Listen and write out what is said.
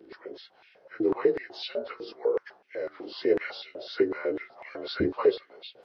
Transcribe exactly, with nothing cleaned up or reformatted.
difference. And the way the incentives work, and C M S and Cigna are in the same place in this,